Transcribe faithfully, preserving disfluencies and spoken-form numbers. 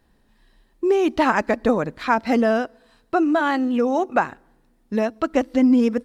เมตตากระโดดคาเพลอประมาณรู้บะเลอะปกตินีป